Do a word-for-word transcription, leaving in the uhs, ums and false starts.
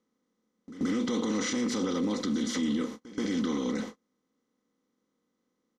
Venuto a conoscenza della morte del figlio, per il dolore.